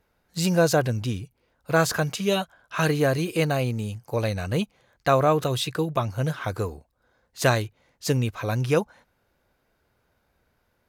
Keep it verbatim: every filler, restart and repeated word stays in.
जिंगा जादों दि राजखान्थिया हारिआरि एना-एनि गलायनानै दावराव-दावसिखौ बांहोनो हागौ, जाय जोंनि फालांगियाव